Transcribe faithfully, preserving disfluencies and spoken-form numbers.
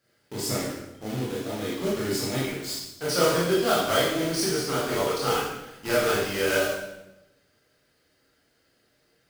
will center, home of the L A Clippers and Lakers. And so have been done, right? I mean, we see this kind of thing all the time. You have an idea,